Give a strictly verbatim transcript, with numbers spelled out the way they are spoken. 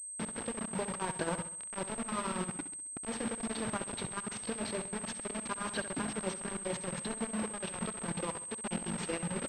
seperti convocată, avem hai să vedem niște participanți ce ne se extrem, țara cercetăm să vă spunem că este extrem de încurajată pentru acțiunea inițiului.